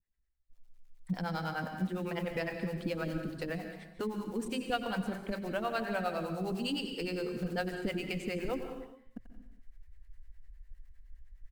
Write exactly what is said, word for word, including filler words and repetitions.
अ, जो मैंने व्याख्या किया वाली पिक्चर है, तो उसी का कॉन्सेप्ट है पूरा और वो ही मतलब इस तरीके से लोग